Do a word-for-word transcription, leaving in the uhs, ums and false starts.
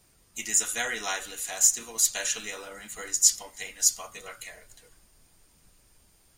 It is a very lively festival, especially alluring for its spontaneous popular character.